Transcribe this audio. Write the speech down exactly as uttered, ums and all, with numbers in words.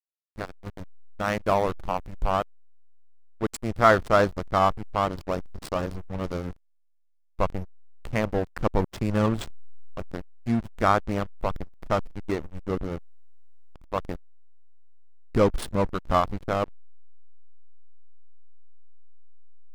nine dollar coffee pot, which the entire size of the coffee pot is like the size of one of those fucking Campbell cappuccinos, like the huge goddamn fucking cups you get when you go to a fucking dope smoker coffee shop.